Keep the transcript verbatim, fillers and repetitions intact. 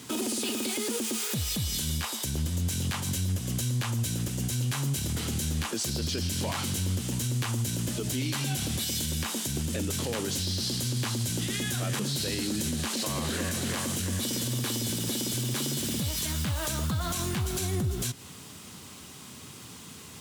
This is a tricky part. The beat and the chorus are the same song.